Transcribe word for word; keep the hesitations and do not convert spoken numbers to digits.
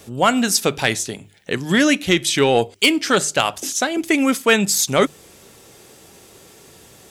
Wonders for pasting. It really keeps your interest up. Same thing with when snow